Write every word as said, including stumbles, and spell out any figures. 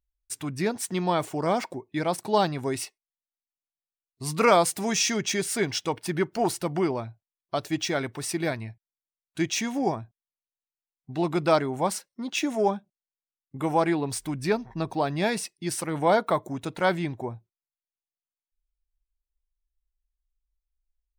Студент, снимая фуражку и раскланиваясь. «Здравствуй, щучий сын, чтоб тебе пусто было!» — отвечали поселяне. «Ты чего?» «Благодарю вас, ничего», — говорил им студент, наклоняясь и срывая какую-то травинку.